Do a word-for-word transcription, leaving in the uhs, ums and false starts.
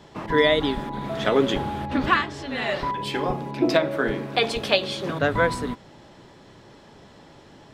Creative. Challenging. Compassionate. Mature. Contemporary. Educational. Diversity.